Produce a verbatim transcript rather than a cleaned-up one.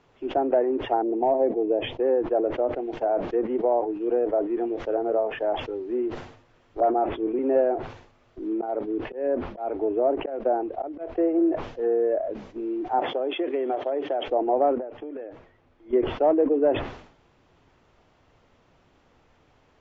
خصوصا در این چند ماه گذشته جلسات متعددی با حضور وزیر محترم راه و شهرسازی و مسئولین مربوطه برگزار کردند. البته این افزایش قیمت‌های سرسام‌آور در طول یک سال گذشته